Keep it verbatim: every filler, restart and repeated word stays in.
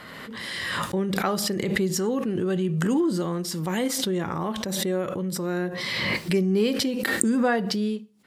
Und aus den Episoden über die Blue Zones weißt du ja auch, dass wir unsere Genetik über die